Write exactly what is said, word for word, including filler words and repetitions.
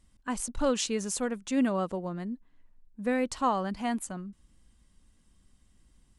I suppose she is a sort of Juno of a woman, very tall and handsome.